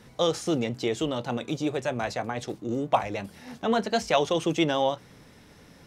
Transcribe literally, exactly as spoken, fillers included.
二四年结束呢，他们预计会在马来西亚卖出五百辆。那么这个销售数据呢，哦，